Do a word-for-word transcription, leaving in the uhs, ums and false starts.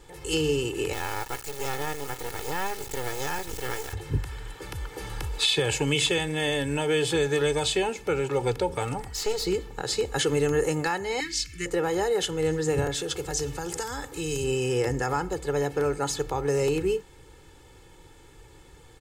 i a partir d'ara anem a treballar i treballar i treballar. Se assumeixen noves delegacions, però és el que toca, no? Sí, sí, així. Assumirem en ganes de treballar i assumirem les delegacions que facin falta i endavant per treballar per al nostre poble d'Ibi.